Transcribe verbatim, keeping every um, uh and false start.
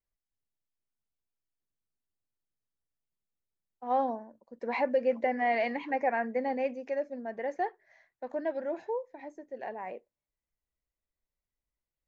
اه كنت بحب جدا لان احنا كان عندنا نادي كده في المدرسة، فكنا بنروحه في حصة الالعاب.